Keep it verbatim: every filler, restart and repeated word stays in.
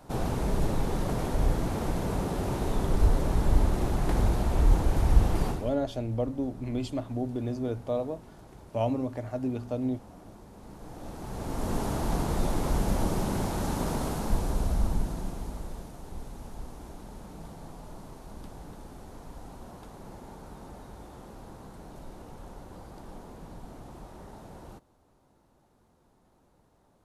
وانا عشان برضو مش محبوب بالنسبه للطلبه، فعمر ما كان حد بيختارني.